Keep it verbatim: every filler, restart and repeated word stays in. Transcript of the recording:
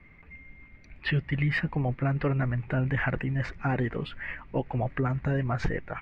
Se utiliza como planta ornamental de jardines áridos o como planta de maceta.